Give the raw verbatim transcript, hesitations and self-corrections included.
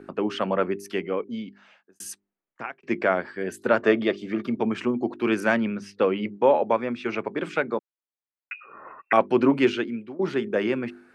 Mateusza Morawieckiego i z taktykach, strategiach i wielkim pomyślunku, który za nim stoi, bo obawiam się, że po pierwsze go, a po drugie, że im dłużej dajemy